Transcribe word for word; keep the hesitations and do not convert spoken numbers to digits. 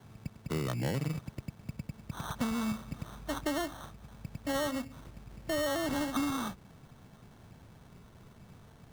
L'amor?